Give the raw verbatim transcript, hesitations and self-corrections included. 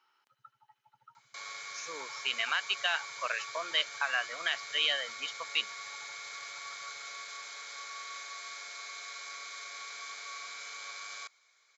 Su cinemática corresponde a la de una estrella del disco fino.